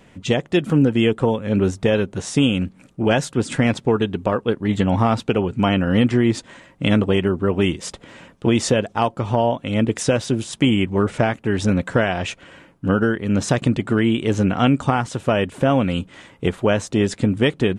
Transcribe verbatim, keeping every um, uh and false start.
ejected from the vehicle and was dead at the scene. West was transported to Bartlett Regional Hospital with minor injuries and later released. Police said alcohol and excessive speed were factors in the crash. Murder in the second degree is an unclassified felony. If West is convicted,